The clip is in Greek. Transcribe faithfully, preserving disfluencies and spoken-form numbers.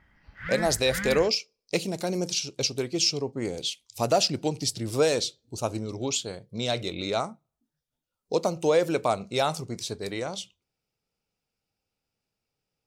Ένας δεύτερος έχει να κάνει με τις εσωτερικές ισορροπίες. Φαντάσου λοιπόν τις τριβές που θα δημιουργούσε μια αγγελία όταν το έβλεπαν οι άνθρωποι της εταιρείας